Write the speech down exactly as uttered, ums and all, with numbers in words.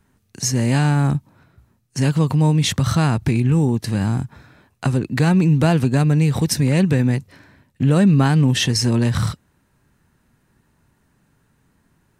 זה היה, זה היה כבר כמו משפחה, הפעילות, וה... אבל גם אינבל וגם אני, חוץ מיעל באמת, לא האמנו שזה הולך